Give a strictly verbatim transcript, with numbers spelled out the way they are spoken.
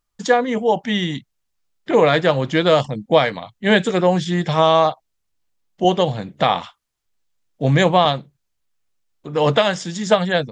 加密货币对我来讲，我觉得很怪嘛，因为这个东西它波动很大，我没有办法。我当然实际上现在怎